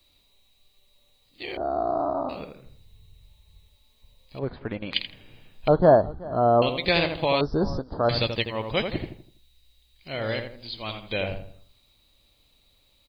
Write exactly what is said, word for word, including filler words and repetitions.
Yeah. That looks pretty neat. Okay. Uh, Let me go ahead and pause this and try something real quick. Alright, just wanted to